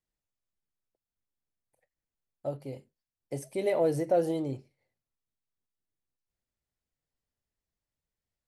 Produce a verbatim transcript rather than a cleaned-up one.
Ok. Est-ce qu'il est aux États-Unis?